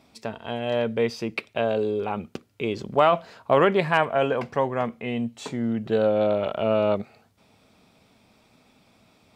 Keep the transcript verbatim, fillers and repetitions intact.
uh, basic uh, lamp as well. I already have a little program into the uh,